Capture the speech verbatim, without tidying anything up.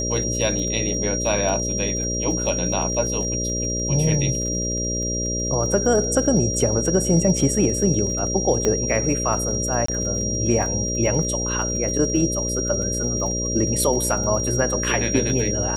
问一下你，哎，你没有在啊之类的，有可能啊，但是我不不不确定。哦，这个这个你讲的这个现象其实也是有的，不过我觉得应该会发生在可能两两种行业，就是第一种是可能是那种零售商哦，就是那种开店面的啦，